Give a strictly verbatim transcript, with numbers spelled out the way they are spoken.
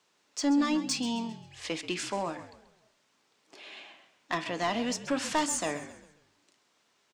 to nineteen fifty-four. After that, he was professor